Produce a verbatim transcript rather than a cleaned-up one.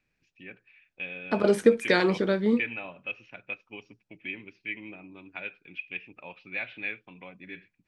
existiert. Aber Äh, das es gibt's gar gibt nicht, auch, oder wie? genau, das ist halt das große Problem, weswegen man dann halt entsprechend auch sehr schnell von Leuten identifiziert